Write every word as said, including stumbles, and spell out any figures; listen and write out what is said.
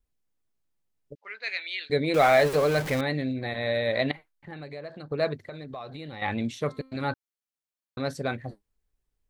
وكل ده جميل جميل، وعايز اقول لك كمان ان ان احنا مجالاتنا كلها بتكمل بعضينا، يعني مش شرط ان انا مثلا